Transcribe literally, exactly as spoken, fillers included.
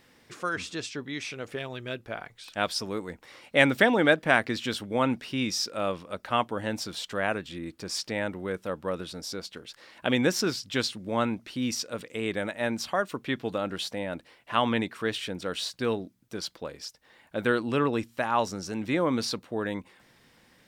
First distribution of Family Med Packs. Absolutely. And the Family Med Pack is just one piece of a comprehensive strategy to stand with our brothers and sisters. I mean, this is just one piece of aid, and, and it's hard for people to understand how many Christians are still displaced. Uh, there are literally thousands, and V O M is supporting